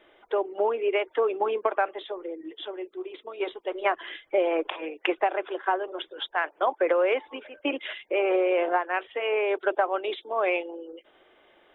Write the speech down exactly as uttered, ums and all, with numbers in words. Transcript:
muy directo y muy importante sobre el, sobre el turismo, y eso tenía eh, que, que estar reflejado en nuestro stand, ¿no? Pero es difícil eh, ganarse protagonismo en